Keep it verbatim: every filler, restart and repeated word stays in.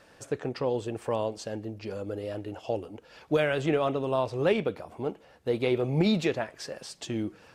The controls in France and in Germany and in Holland, whereas, you know, under the last Labour government, they gave immediate access to